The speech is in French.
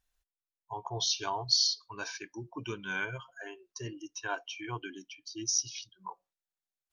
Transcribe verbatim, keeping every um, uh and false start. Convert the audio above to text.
En conscience, on a fait beaucoup d'honneur à une telle littérature de l'étudier si finement.